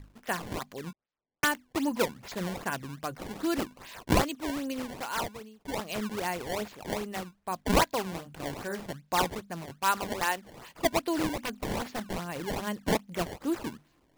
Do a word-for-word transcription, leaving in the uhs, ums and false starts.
Kahapon at tumugong sa nasabing pagsusuri. Manipuling minuto sa Albany, ang N D I S ay nagpapatong ng pressure sa budget ng mga pamahalaan sa patuloy na pagtumas ng pangailangan at gastusin